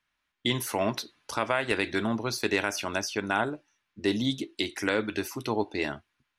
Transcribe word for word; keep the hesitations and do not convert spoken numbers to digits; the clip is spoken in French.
Infront travaille avec de nombreuses fédérations nationales des ligues et clubs de foot européens.